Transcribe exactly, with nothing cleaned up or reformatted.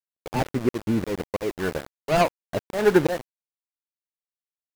You have to get a duvet to play at your event. Well, a standard event